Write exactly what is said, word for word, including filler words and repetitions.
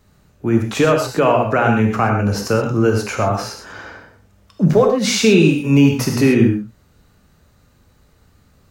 We've just got a brand new Prime Minister, Liz Truss. What does she need to do